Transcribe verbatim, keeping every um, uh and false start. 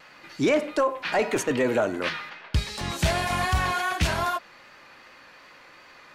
Y esto hay que celebrarlo.